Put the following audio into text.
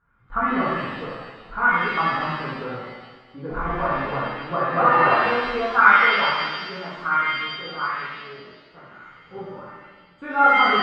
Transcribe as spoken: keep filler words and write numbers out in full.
他没有自己会，他还是把你当成一个一个他会外外外外外。跟接纳对老师之间的差异，最大就是在哪？不管。最大的差别。